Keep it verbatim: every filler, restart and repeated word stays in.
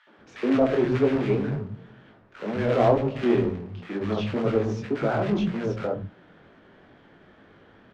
sem dar prejuízo a ninguém, né? Então era algo que, que nós tínhamos uma dificuldade, né, cara?